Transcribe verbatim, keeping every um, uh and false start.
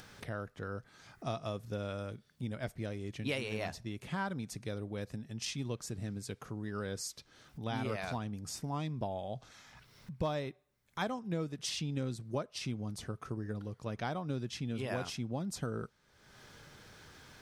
character uh, of the you know F B I agent yeah, yeah, yeah. into the academy together with, and, and she looks at him as a careerist, ladder yeah. climbing slime ball. But I don't know that she knows what she wants her career to look like. I don't know that she knows yeah. what she wants her